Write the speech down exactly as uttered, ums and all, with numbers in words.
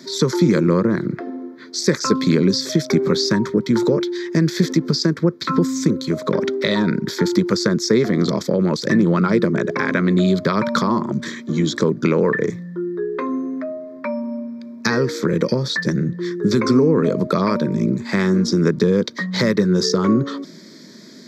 Sophia Loren. Sex appeal is fifty percent what you've got, and fifty percent what people think you've got, and fifty percent savings off almost any one item at adam and eve dot com. Use code GLORY. Alfred Austin, the glory of gardening, hands in the dirt, head in the sun,